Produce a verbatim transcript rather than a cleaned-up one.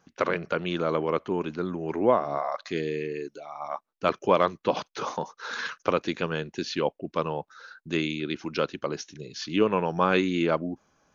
trentamila lavoratori dell'UNRWA che da, dal quarantotto praticamente si occupano dei rifugiati palestinesi. Io non ho mai avuto